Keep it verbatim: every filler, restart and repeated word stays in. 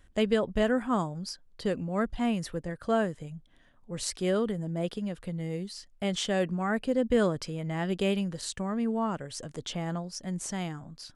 They built better homes, took more pains with their clothing, were skilled in the making of canoes, and showed marked ability in navigating the stormy waters of the channels and sounds.